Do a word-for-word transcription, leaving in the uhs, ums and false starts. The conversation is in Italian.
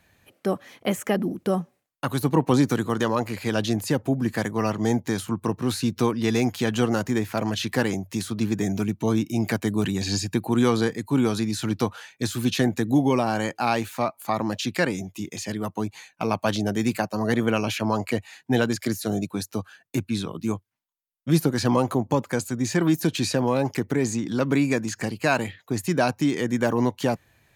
è scaduto. A questo proposito ricordiamo anche che l'agenzia pubblica regolarmente sul proprio sito gli elenchi aggiornati dei farmaci carenti, suddividendoli poi in categorie. Se siete curiose e curiosi, di solito è sufficiente googolare AIFA farmaci carenti e si arriva poi alla pagina dedicata, magari ve la lasciamo anche nella descrizione di questo episodio. Visto che siamo anche un podcast di servizio, ci siamo anche presi la briga di scaricare questi dati e di dare un'occhiata